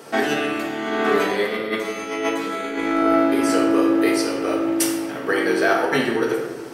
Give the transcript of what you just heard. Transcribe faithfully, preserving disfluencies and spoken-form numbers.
Bass up, up, bass up, up. I'm bringing those out. We're going to do what are the